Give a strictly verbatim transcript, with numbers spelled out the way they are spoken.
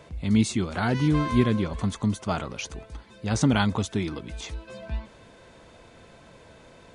emisiju o radiju i radiofonskom stvaralaštvu. Ja sam Ranko Stojilović.